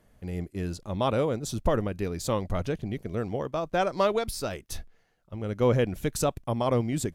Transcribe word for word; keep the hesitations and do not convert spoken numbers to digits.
My name is Amato, and this is part of my daily song project, and you can learn more about that at my website. I'm going to go ahead and fix up Amato Music